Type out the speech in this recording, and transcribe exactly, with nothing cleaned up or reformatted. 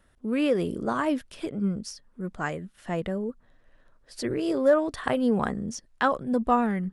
"Really, live kittens," replied Fido. "Three little tiny ones, out in the barn.